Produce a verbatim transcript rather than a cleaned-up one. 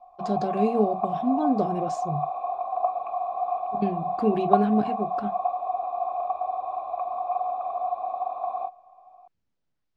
맞아. 나 레이어업 한 번도 안 해봤어. 응. 그럼 우리 이번에 한번 해볼까?